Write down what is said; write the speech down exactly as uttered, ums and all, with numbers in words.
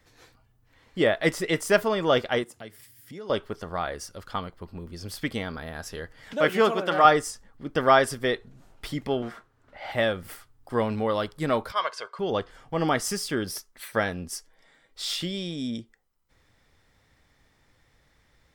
Yeah, it's it's definitely like I I feel like with the rise of comic book movies, I'm speaking on my ass here. No, but I feel like with the right. rise with the rise of it, people have grown more like, you know, comics are cool. Like one of my sister's friends, she